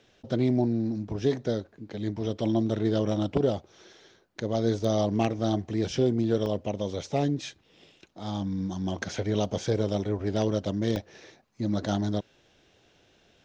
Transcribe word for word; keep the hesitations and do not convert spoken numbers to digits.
Tenim un, un projecte que li hem posat el nom de Ridaura Natura, que va des del marc d'ampliació i millora del Parc dels Estanys, amb, amb el que seria la passera del riu Ridaura també, i amb l'acabament del